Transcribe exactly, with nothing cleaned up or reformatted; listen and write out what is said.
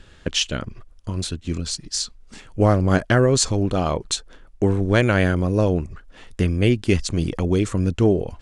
"Fetch them," answered Ulysses, "while my arrows hold out, or when I am alone. They may get me away from the door."